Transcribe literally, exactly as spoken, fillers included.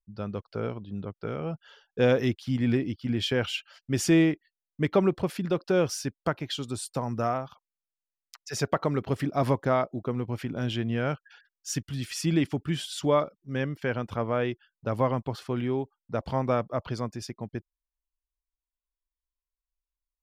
d'un docteur, d'une docteure, euh, et qui les, et qui les cherche. Mais c'est, mais comme le profil docteur, c'est pas quelque chose de standard. C'est, c'est pas comme le profil avocat ou comme le profil ingénieur. C'est plus difficile et il faut plus soi-même faire un travail d'avoir un portfolio, d'apprendre à, à présenter ses compétences.